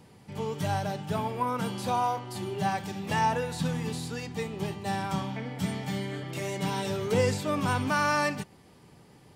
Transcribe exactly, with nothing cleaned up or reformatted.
People that I don't wanna talk to, like it matters who you're sleeping with now. Can I erase from my mind